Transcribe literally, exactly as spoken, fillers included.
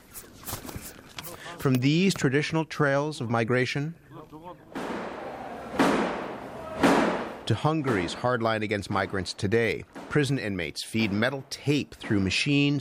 From these traditional trails of migration to Hungary's hard line against migrants today, prison inmates feed metal tape through machines